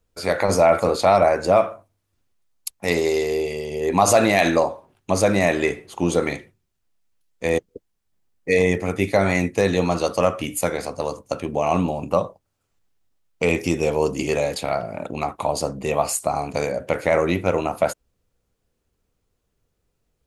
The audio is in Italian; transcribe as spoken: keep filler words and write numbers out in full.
sia Caserta, c'è la Reggia, e Masaniello, Masanielli, scusami. E, e praticamente lì ho mangiato la pizza che è stata la volta più buona al mondo e ti devo dire, cioè, una cosa devastante, perché ero lì per una festa.